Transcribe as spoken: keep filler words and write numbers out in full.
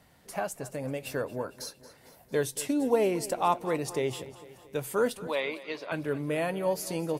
Test this thing and make sure it works. There's two ways to operate a station. The first way is under manual single